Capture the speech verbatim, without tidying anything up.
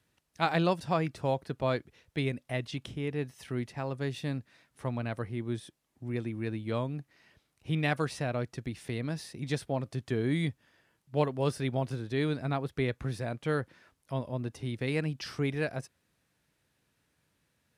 I loved how he talked about being educated through television from whenever he was really, really young. He never set out to be famous. He just wanted to do what it was that he wanted to do, and, and that was be a presenter on, on the T V, and he treated it as